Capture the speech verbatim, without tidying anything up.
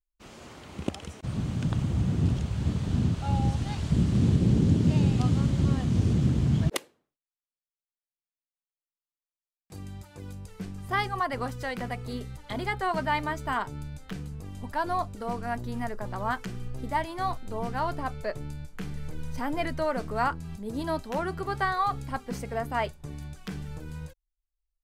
最後までご視聴いただきありがとうございました。他の動画が気になる方は左の動画をタップ、チャンネル登録は右の登録ボタンをタップしてください。